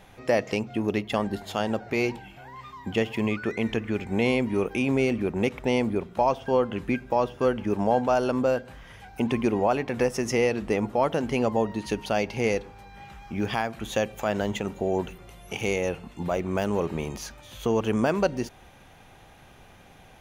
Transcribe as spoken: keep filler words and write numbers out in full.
that link, you will reach on this sign up page. Just you need to enter your name, your email, your nickname, your password, repeat password, your mobile number, into your wallet addresses here. The important thing about this website here, you have to set financial code here by manual means. So remember this.